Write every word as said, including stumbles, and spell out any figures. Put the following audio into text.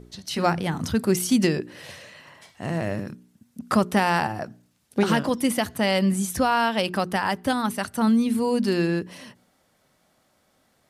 Tu vois, il y a un truc aussi de... Euh, quand t'as oui, raconté euh... certaines histoires et quand t'as atteint un certain niveau de...